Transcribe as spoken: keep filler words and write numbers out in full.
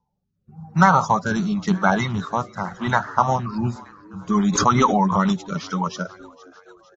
نه به خاطر اینکه بری میخواد تحویل همان روز دوریتوی ارگانیک داشته باشد.